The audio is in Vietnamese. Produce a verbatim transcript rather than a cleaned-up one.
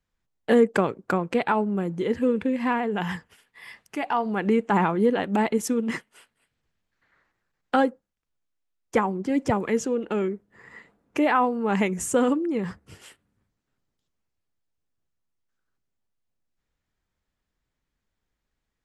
Ê, còn còn cái ông mà dễ thương thứ hai là cái ông mà đi tàu với lại ba Esun. Ơi, chồng chứ, chồng Esun. Ừ, cái ông mà hàng xóm nha.